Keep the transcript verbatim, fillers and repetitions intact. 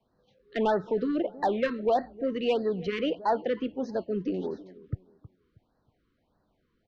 En el futur, el lloc web podria allotjar-hi altre tipus de contingut.